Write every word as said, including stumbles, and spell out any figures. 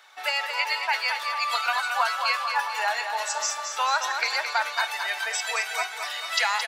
En el taller encontramos cualquier cantidad de cosas, todas aquellas van a tener descuento ya.